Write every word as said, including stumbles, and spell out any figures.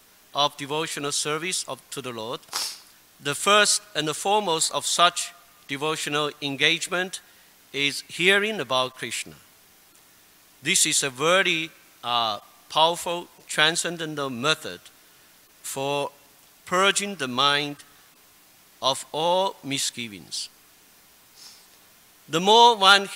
of devotional service of, to the Lord. The first and the foremost of such devotional engagement is hearing about Krishna. This is a very uh, powerful transcendental method for purging the mind of all misgivings. The more one